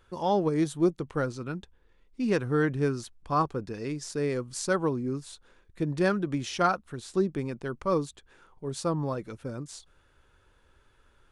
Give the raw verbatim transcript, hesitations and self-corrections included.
always with the president. He had heard his Papa Day say of several youths condemned to be shot for sleeping at their post or some like offense.